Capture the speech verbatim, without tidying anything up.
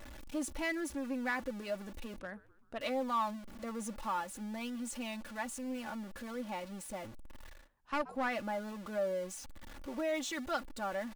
His pen was moving rapidly over the paper, but ere long there was a pause, and laying his hand caressingly on the curly head, he said, "How quiet my little girl is! But where is your book, daughter?"